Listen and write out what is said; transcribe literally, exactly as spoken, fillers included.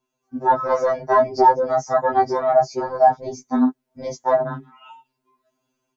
Representen ja d'una segona generació modernista, més tardana.